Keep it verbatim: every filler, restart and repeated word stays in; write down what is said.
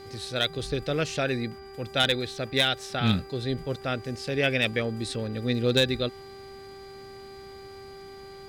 ti sarà costretto a lasciare, di portare questa piazza mm. così importante in Serie A, che ne abbiamo bisogno, quindi lo dedico al